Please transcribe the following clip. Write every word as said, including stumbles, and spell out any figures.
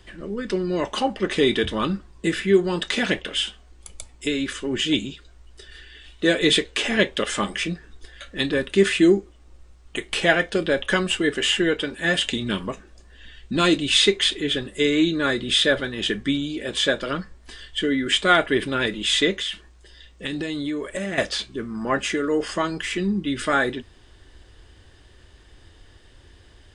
A little more complicated one. If you want characters, A through Z, there is a character function, and that gives you the character that comes with a certain ASCII number. ninety-six is an A, ninety-seven is a B, et cetera. So you start with ninety-six, and then you add the modulo function divided